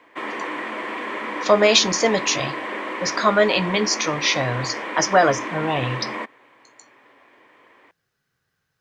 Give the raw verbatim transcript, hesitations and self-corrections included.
Formation symmetry was common in minstrel shows as well as parade.